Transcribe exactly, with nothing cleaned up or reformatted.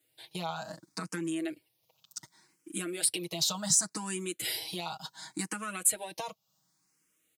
ja, tota niin, ja myöskin miten somessa toimit. Ja, ja tavallaan, että se voi tarkoittaa